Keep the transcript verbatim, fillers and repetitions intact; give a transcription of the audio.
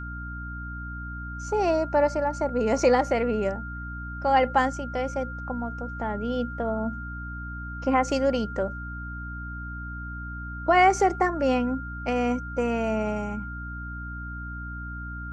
Sí, pero sí la han servido, sí la han servido. Con el pancito ese como tostadito, que es así durito. Puede ser también, este,